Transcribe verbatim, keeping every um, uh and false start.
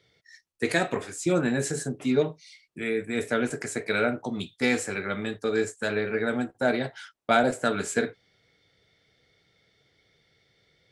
de cada profesión. En ese sentido, eh, establece que se crearán comités, el reglamento de esta ley reglamentaria, para establecer